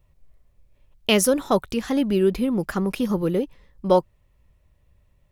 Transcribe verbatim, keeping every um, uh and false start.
এজন শক্তিশালী বিৰোধীৰ মুখামুখি হ'বলৈ বক্সিং